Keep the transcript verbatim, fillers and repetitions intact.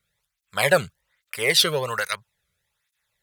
madam, Keshav அவனோட ரப்